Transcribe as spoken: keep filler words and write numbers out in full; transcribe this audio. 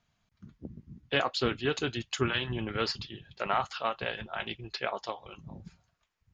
Er absolvierte die Tulane University, danach trat er in einigen Theaterrollen auf.